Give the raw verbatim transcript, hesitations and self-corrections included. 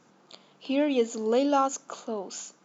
Here is Layla's clothes.